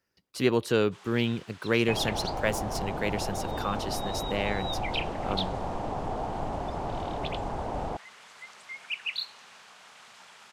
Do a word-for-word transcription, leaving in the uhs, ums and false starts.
to be able to bring a greater sense of presence and a greater sense of consciousness there, and um